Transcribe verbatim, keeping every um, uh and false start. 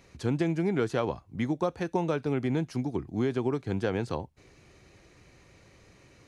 전쟁 중인 러시아와 미국과 패권 갈등을 빚는 중국을 우회적으로 견제하면서